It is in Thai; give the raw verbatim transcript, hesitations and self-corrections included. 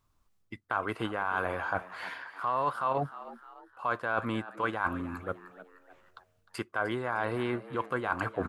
จิตวิทยาอะไรนะครับเขาเขาพอจะมีตัวอย่างแบบจิตวิทยาที่ยกตัวอย่างให้ผม